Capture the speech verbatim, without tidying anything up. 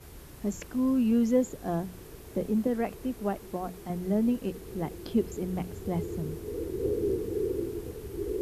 Her school uses a, the interactive whiteboard and learning aids like cubes in maths lesson.